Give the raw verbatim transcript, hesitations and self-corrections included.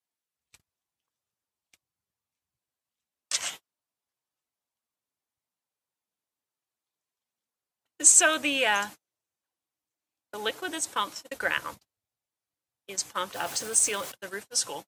So the, uh, the liquid that's pumped through the ground is pumped up to the ceiling, the roof of the school.